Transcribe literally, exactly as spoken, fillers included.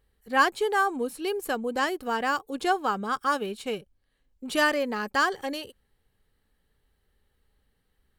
રાજ્યના મુસ્લિમ સમુદાય દ્વારા ઉજવવામાં આવે છે, જ્યારે નાતાલ અને